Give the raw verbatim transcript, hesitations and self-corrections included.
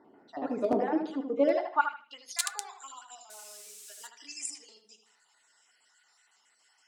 Cioè, questo dobbiamo chiudere. Qua pensiamo alla crisi del, di